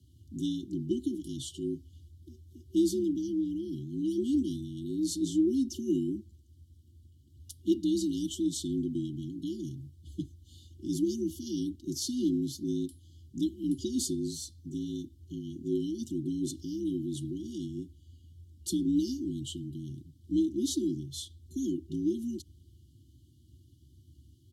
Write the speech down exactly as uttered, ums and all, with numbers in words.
the, the book of Esther isn't the Bible at all. And what I mean by that is, as you read through, it doesn't actually seem to be about God. As a matter of fact, it seems that there, in places that uh, the author goes out of his way to not mention God. I mean, listen to this. Quote, deliverance